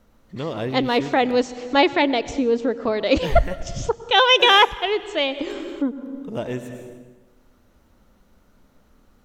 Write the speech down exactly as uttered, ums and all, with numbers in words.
No, I And my should. friend was my friend next to me was recording. Just like, oh my god, I didn't say it. That is